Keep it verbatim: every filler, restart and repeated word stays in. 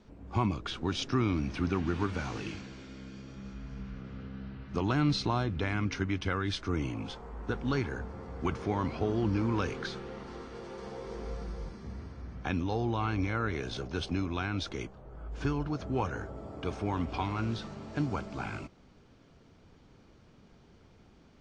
Hummocks were strewn through the river valley. The landslide dam tributary streams that later would form whole new lakes. And low-lying areas of this new landscape filled with water to form ponds and wetland.